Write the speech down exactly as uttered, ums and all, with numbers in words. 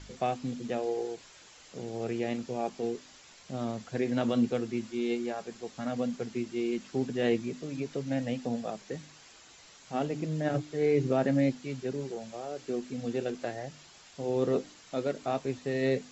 के पास मत जाओ, और या इनको आप अ, खरीदना बंद कर दीजिए, या आप इनको खाना बंद कर दीजिए, ये छूट जाएगी, तो ये तो मैं नहीं कहूँगा आपसे। हाँ, लेकिन मैं आपसे इस बारे में एक चीज़ ज़रूर कहूँगा जो कि मुझे लगता है, और अगर आप इसे